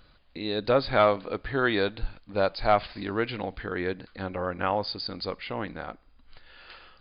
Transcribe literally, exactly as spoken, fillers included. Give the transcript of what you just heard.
it does have a period that's half the original period, and our analysis ends up showing that.